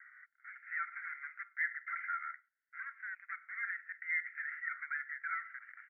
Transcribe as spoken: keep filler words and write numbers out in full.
Siyasal anlamda büyük bir başarı. Nasıl oldu da böylesi bir yükselişi yakalayabildiler sorusunu